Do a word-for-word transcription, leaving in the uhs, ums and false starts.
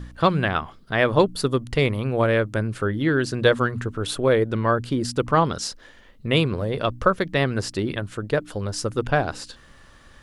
Come now, I have hopes of obtaining what I have been for years endeavoring to persuade the Marquise to promise, namely, a perfect amnesty and forgetfulness of the past.